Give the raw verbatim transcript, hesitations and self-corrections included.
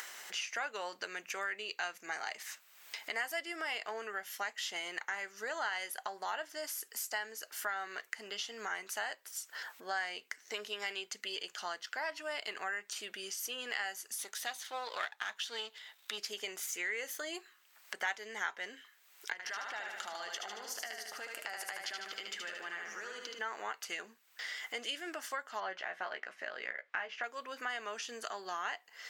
struggled the majority of my life. And as I do my own reflection, I realize a lot of this stems from conditioned mindsets, like thinking I need to be a college graduate in order to be seen as successful or actually be taken seriously. But that didn't happen. I dropped out of college almost as quick as I jumped into it when I really did not want to. And even before college, I felt like a failure. I struggled with my emotions a lot,